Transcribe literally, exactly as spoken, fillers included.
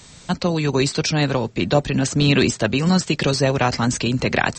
NATO u jugoistočnoj Evropi, doprinos miru i stabilnosti kroz euroatlantske integracije.